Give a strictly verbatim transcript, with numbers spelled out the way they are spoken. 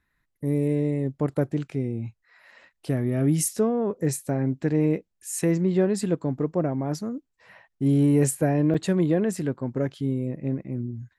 eh, portátil que, que había visto. Está entre seis millones y lo compro por Amazon. Y está en ocho millones y lo compro aquí en, en,